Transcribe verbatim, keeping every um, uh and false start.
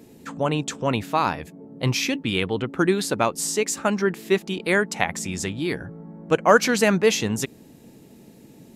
twenty twenty-five and should be able to produce about six hundred fifty air taxis a year. But Archer's ambitions